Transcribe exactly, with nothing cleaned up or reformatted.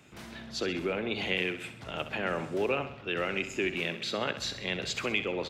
So you only have uh, power and water. They're only thirty amp sites, and it's twenty dollars